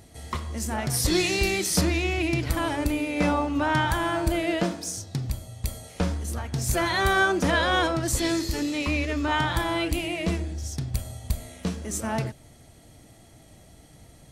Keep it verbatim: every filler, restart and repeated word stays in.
It's like sweet, sweet honey on my lips. It's like the sound of a symphony to my ears. It's like